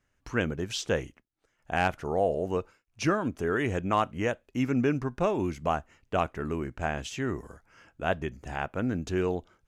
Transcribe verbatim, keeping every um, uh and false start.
primitive state. After all, the germ theory had not yet even been proposed by Doctor Louis Pasteur. That didn't happen until